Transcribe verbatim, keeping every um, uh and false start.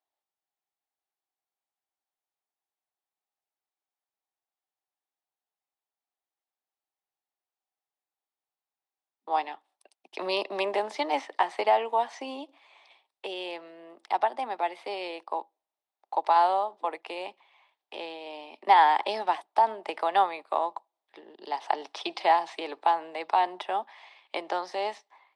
Bueno, que mi, mi intención es hacer algo así. em, aparte me parece co- copado porque, eh, nada, es bastante económico las salchichas y el pan de Pancho. Entonces,